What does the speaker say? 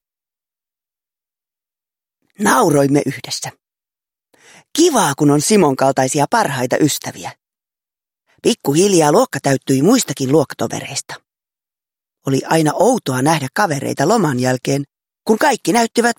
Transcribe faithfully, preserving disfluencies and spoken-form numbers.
Nauroimme yhdessä. Kivaa, kun on Simon kaltaisia parhaita ystäviä. Pikkuhiljaa luokka täyttyi muistakin luokkatovereista. Oli aina outoa nähdä kavereita loman jälkeen, kun kaikki näyttivät